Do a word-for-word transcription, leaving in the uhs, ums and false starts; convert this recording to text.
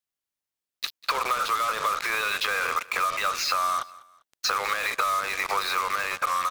torna a giocare partite del genere, perché la piazza se lo merita, i tifosi se lo meritano.